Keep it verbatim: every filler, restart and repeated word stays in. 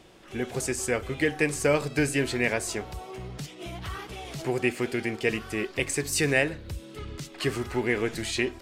Le processeur Google Tensor deuxième génération. Pour des photos d'une qualité exceptionnelle, que vous pourrez retoucher